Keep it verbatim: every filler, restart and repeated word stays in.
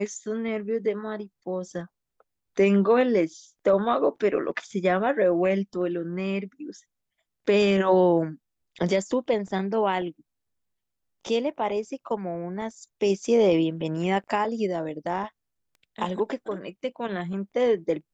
estos nervios de mariposa. Tengo el estómago, pero lo que se llama revuelto de los nervios. Pero ya estuve pensando algo. ¿Qué le parece como una especie de bienvenida cálida, verdad? Algo que conecte con la gente desde el